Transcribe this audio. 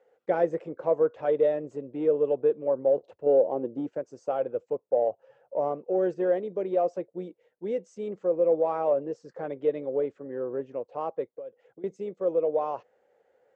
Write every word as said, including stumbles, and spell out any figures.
guys that can cover tight ends and be a little bit more multiple on the defensive side of the football? Um, or is there anybody else? Like we, we had seen for a little while, and this is kind of getting away from your original topic, but we had seen for a little while